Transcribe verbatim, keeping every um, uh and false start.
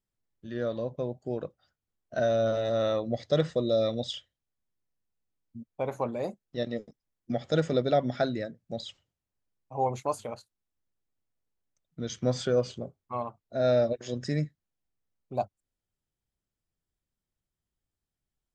ليه علاقة بالكورة. آه محترف ولا مصري؟ عارف ولا ايه؟ يعني محترف ولا بيلعب محلي يعني مصري؟ هو مش مصري اصلا. مش مصري أصلا. اه. آه أرجنتيني؟ لا.